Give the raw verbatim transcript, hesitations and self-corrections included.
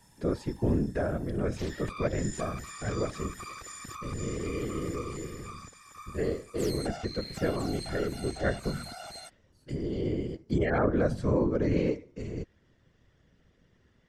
y punta, mil novecientos cuarenta, algo así. Eh, de eh, un escritor que se llama Mikhail Bulgakov, eh, y habla sobre eh,